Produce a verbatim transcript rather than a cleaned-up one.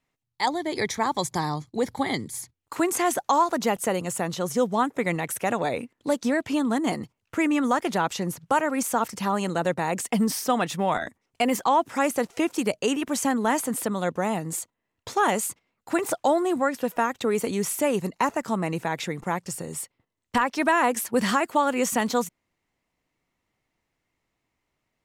Elevate your travel style with Quince. Quince has all the jet-setting essentials you'll want for your next getaway, like European linen, premium luggage options, buttery soft Italian leather bags, and so much more. And is all priced at fifty to eighty percent less than similar brands. Plus, Quince only works with factories that use safe and ethical manufacturing practices. Pack your bags with high-quality essentials.